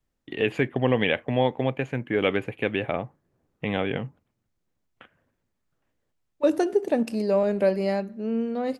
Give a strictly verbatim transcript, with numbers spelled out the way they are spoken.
¿Ese cómo lo miras? ¿Cómo, cómo te has sentido las veces que has viajado en avión? Bastante tranquilo, en realidad. No es